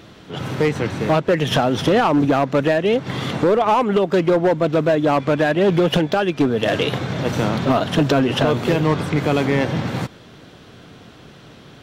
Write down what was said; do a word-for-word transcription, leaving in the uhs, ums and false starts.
पैंसठ से पैंसठ साल से हम यहाँ पर रह रहे हैं। और आम लोग के जो वो मतलब है यहाँ पर रह रहे हैं जो सैंतालीस के में रह रहे हैं। अच्छा हाँ सैंतालीस साल। क्या नोटिस निकाला गया है?